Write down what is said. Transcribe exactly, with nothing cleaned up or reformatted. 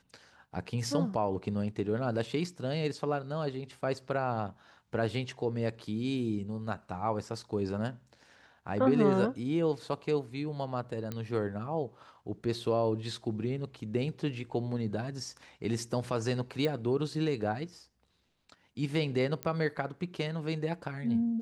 Aqui em São Hum. Paulo, que não é interior nada. Achei estranho. Aí eles falaram, não, a gente faz pra, pra gente comer aqui no Natal, essas coisas, né? Aí beleza. Aham. E eu, só que eu vi uma matéria no jornal, o pessoal descobrindo que dentro de comunidades eles estão fazendo criadouros ilegais e vendendo para mercado pequeno vender a carne. Hum.